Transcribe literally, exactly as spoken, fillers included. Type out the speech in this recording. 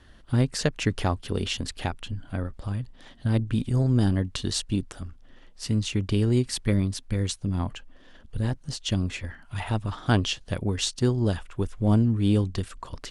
"I accept your calculations, Captain," I replied, "and I'd be ill-mannered to dispute them, since your daily experience bears them out. But at this juncture, I have a hunch that we're still left with one real difficulty.